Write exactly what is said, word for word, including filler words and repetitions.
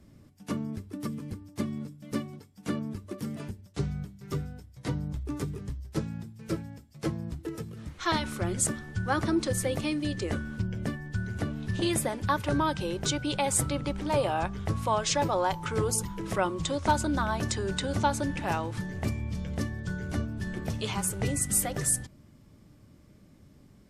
Hi friends, welcome to C K Video. Here's an aftermarket G P S D V D player for Chevrolet Cruze from two thousand nine to two thousand twelve. It has wins six,